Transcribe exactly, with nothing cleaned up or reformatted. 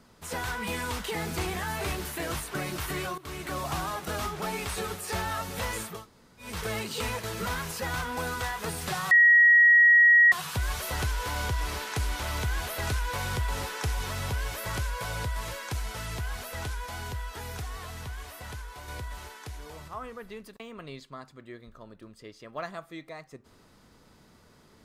Time you can't deny Enfield, Springfield, we go all the way to top. This will be the year, my time will never stop. How are you doing today? My name is Martin, but you can call me Doomsday, and what I have for you guys today